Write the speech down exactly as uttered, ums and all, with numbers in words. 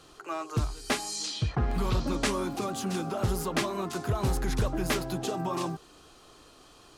надо. Город накроет ночью, мне даже забан от экрана. Сквозь капли застучат барабан.